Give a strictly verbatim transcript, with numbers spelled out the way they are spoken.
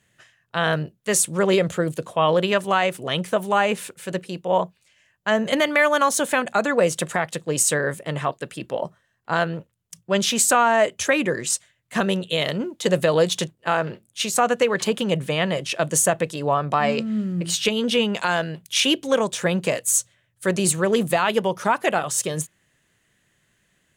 Um, this really improved the quality of life, length of life for the people. Um, and then Marilyn also found other ways to practically serve and help the people. Um, when she saw traders coming in to the village, to, um, she saw that they were taking advantage of the Sepikiwan by mm. exchanging um, cheap little trinkets for these really valuable crocodile skins.